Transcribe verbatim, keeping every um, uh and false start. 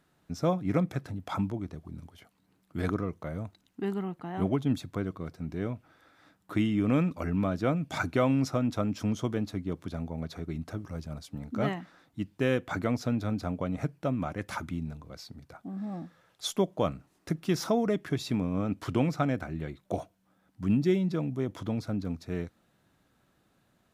이런 패턴이 반복이 되고 있는 거죠. 왜 그럴까요? 왜 그럴까요? 요걸 좀 짚어야 될 것 같은데요. 그 이유는 얼마 전 박영선 전 중소벤처기업부 장관과 저희가 인터뷰를 하지 않았습니까? 네. 이때 박영선 전 장관이 했던 말에 답이 있는 것 같습니다. 어허. 수도권, 특히 서울의 표심은 부동산에 달려 있고 문재인 정부의 부동산 정책